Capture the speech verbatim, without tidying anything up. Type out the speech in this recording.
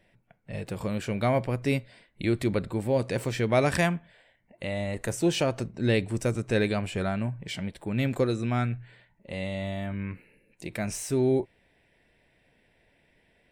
אתם יכולים לרשום גם בפרטי, יוטיוב בתגובות, איפה שבא לכם. כנסו שרת לקבוצת הטלגרם שלנו, יש שם עדכונים כל הזמן. תיכנסו